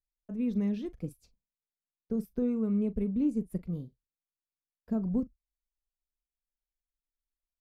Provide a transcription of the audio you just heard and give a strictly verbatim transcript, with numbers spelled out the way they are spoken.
подвижная жидкость, то стоило мне приблизиться к ней, как будто